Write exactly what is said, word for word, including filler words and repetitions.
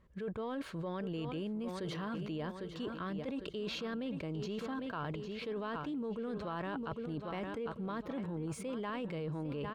Rudolf von Leyden ने सुझाव दिया कि आंतरिक एशिया में गंजीफा कार्ड शुरुआती मुगलों द्वारा अपनी पैतृक मातृभूमि से लाए गए होंगे।